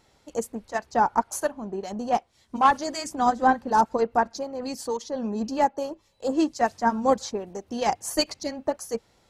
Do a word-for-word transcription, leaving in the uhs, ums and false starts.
इस दी चर्चा अक्सर होंदी रहंदी है। माजे दे इस नौजवान खिलाफ होए परचे ने भी सोशल मीडिया ते यही चर्चा मुड़ छेड़ दित्ती है। सिख चिंतक सिख